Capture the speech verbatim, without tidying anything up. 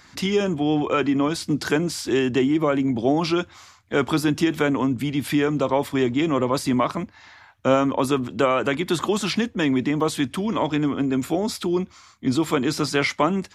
präsentieren, wo äh, die neuesten Trends äh, der jeweiligen Branche äh, präsentiert werden und wie die Firmen darauf reagieren oder was sie machen. Ähm, also da, da gibt es große Schnittmengen mit dem, was wir tun, auch in dem, in dem Fonds tun. Insofern ist das sehr spannend.